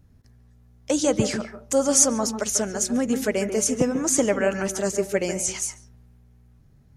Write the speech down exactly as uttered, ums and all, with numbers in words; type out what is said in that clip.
Ella dijo: "Todos somos personas muy diferentes y debemos celebrar nuestras diferencias".